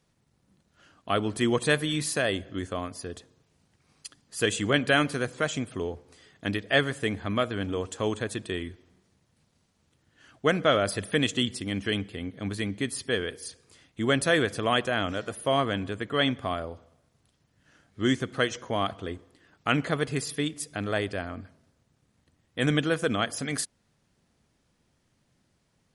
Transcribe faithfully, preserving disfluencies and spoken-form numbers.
"I will do whatever you say," Ruth answered. So she went down to the threshing floor and did everything her mother-in-law told her to do. When Boaz had finished eating and drinking and was in good spirits, he went over to lie down at the far end of the grain pile. Ruth approached quietly, uncovered his feet, and lay down. In the middle of the night, something